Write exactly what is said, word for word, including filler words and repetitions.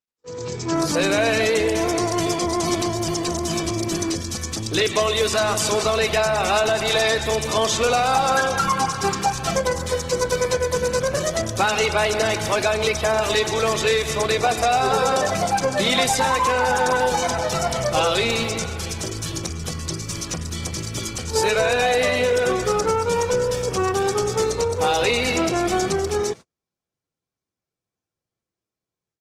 S'éveille. Les banlieusards sont dans les gares, à la Villette on tranche le lard. Paris by night regagne l'écart, les boulangers font des bâtards. Il est cinq heures, Paris s'éveille. Paris